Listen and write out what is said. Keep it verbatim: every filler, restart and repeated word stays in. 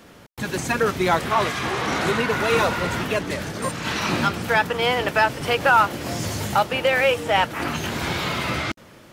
To the center of the arcology. We'll need a way out once we get there. I'm strapping in and about to take off. I'll be there ASAP.